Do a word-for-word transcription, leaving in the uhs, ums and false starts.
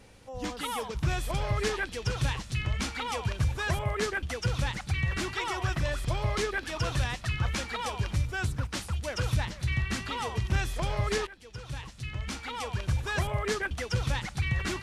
You can get with this, or you can get with that. You can get with this, or you can get with that. You can get with this, or you can get with that. I think you get with this, cause this is where it's at. You can get with this, or you can get with that. You can get with this, or you can get with that.